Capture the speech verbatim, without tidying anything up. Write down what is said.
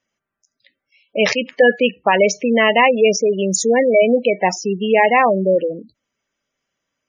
Egiptotik Palestinara ihes egin zuen lehenik eta Siriara ondoren.